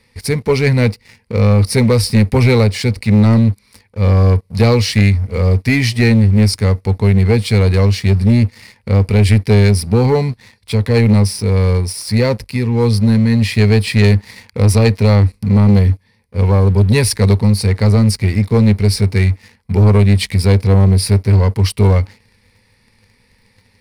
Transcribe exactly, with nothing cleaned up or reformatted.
Chcem požehnať, chcem vlastne poželať všetkým nám ďalší týždeň, dneska pokojný večer a ďalšie dni prežité s Bohom. Čakajú nás sviatky rôzne, menšie, väčšie. Zajtra máme, alebo dneska dokonca je kazanskej ikony pre svätej Bohorodičky. Zajtra máme svätého apoštola